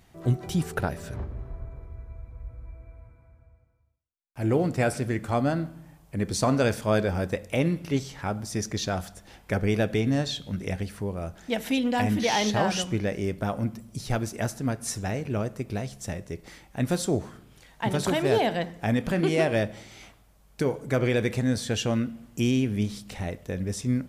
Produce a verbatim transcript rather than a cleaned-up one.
und tiefgreifend. Hallo und herzlich willkommen. Eine besondere Freude heute. Endlich haben Sie es geschafft. Gabriela Benesch und Erich Furrer. Ja, vielen Dank Ein für die Einladung. Ein Schauspieler-Ehepaar. Und ich habe das erste Mal zwei Leute gleichzeitig. Ein Versuch. Ein eine Versuch Premiere. Wär, eine Premiere. Du, Gabriela, wir kennen uns ja schon Ewigkeiten. Wir sind